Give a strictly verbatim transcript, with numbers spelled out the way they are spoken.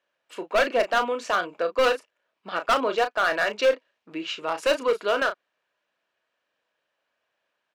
फुकट घेता म्हूण सांगतकच म्हाका म्हज्या कानांचेर विश्वासच बसलो ना.